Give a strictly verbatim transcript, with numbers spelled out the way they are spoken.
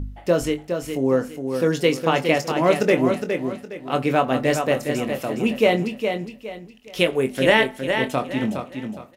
does it does it for, for Thursday's for podcast. Tomorrow's the big one. The big one. I'll give out my best bets for the N F L weekend. Weekend. Can't wait for that. We'll talk to you tomorrow.